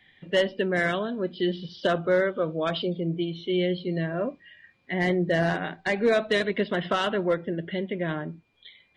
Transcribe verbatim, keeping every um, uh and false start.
Bethesda, Maryland, which is a suburb of Washington, D C, as you know. And uh, I grew up there because my father worked in the Pentagon.